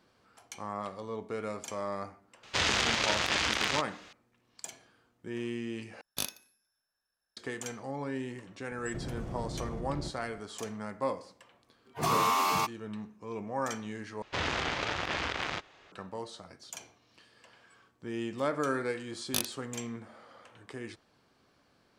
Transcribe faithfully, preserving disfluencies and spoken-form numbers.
uh, a little bit of uh, impulse to keep it going. The escapement only generates an impulse on one side of the swing, not both. So it's even a little more unusual on both sides. The lever that you see swinging occasionally